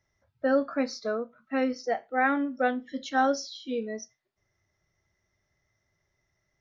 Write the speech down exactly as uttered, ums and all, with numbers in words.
Bill Kristol proposed that Brown run for Charles Schumer's